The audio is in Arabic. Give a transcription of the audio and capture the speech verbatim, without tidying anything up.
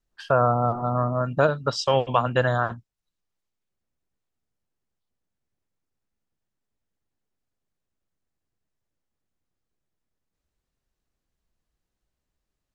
فده ده الصعوبة عندنا يعني.